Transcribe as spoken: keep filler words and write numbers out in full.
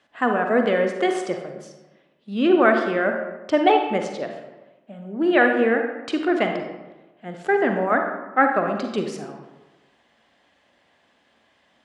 However, there is this difference. You are here to make mischief, and we are here to prevent it, and furthermore, are going to do so.